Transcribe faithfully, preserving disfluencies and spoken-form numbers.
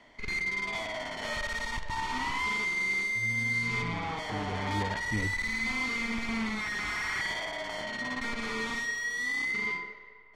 Iya.